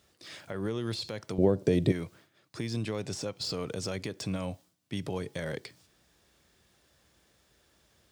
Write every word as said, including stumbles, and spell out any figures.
I really respect the work they do. Please enjoy this episode as I get to know B-Boy Eric.